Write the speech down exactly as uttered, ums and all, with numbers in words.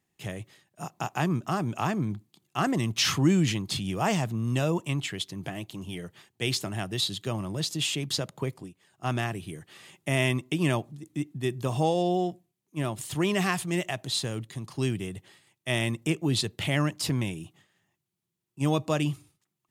Okay, uh, I'm I'm I'm I'm an intrusion to you. I have no interest in banking here based on how this is going. Unless this shapes up quickly, I'm out of here. And you know, the, the, the whole you know three and a half minute episode concluded, and it was apparent to me. You know what, buddy?